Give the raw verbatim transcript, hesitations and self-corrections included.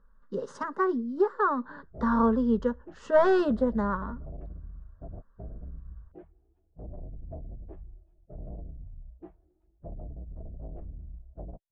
也像他一样倒立着睡着呢。